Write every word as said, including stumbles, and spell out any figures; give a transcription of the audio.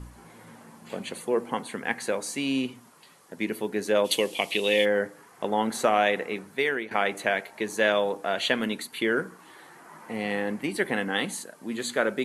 A bunch of floor pumps from X L C, a beautiful Gazelle Tour Populaire, alongside a very high-tech Gazelle uh, Chamonix Pure. And these are kind of nice. We just got a big